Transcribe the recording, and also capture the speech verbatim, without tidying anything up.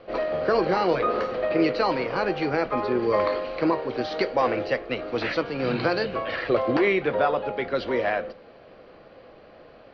Colonel Connolly, can you tell me, how did you happen to uh, come up with this skip bombing technique? Was it something you invented? Look, we developed it because we had to.